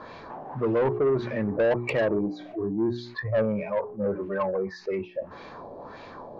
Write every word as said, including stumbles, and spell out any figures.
The loafers and bulk caddies were used to hanging out near the railway station.